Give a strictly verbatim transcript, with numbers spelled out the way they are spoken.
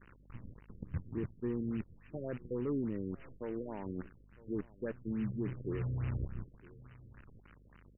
We've been paddling so long, we're getting used to it.